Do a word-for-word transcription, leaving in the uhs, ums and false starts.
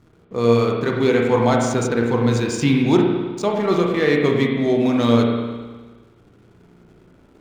trebuie reformați să se reformeze singuri, sau filozofia e că vii cu o mână